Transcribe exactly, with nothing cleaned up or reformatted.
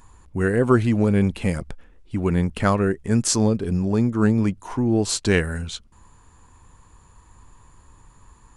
Wherever he went in camp, he would encounter insolent and lingeringly cruel stares.